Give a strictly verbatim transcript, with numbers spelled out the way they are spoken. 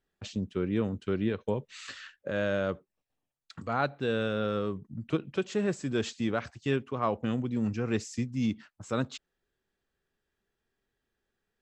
اینطوریه اونطوریه. خب بعد تو تو چه حسی داشتی وقتی که تو هواپیما بودی اونجا رسیدی؟ مثلا